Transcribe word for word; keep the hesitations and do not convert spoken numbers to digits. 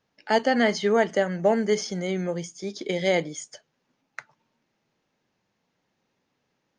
Attanasio alterne bande dessinée humoristique et réaliste.